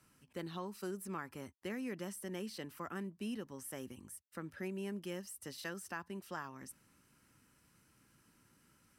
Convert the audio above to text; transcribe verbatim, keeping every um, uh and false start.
Then Whole Foods Market. They're your destination for unbeatable savings. From premium gifts to show-stopping flowers.